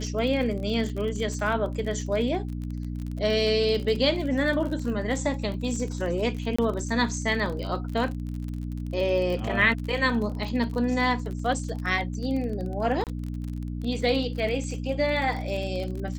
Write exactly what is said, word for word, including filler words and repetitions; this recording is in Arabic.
شوية لان هي جيولوجيا صعبة كده شوية. آه، بجانب ان انا برضو في المدرسة كان في ذكريات حلوة، بس انا في ثانوي اكتر. آه، كان اه عندنا م... احنا كنا في الفصل قاعدين من ورا في زي كراسي كده، آه،